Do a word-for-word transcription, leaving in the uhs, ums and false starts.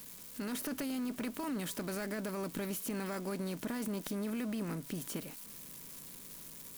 Но что-то я не припомню, чтобы загадывала провести новогодние праздники не в любимом Питере.